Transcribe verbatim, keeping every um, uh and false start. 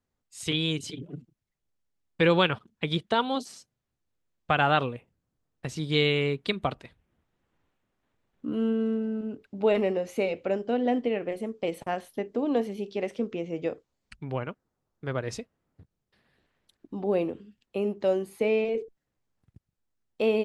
Sí, sí. Pero bueno, aquí estamos para darle. Así que, ¿quién parte? Mm, bueno, no sé, pronto la anterior vez empezaste tú, no sé si quieres que empiece yo. Bueno, me parece. Bueno, entonces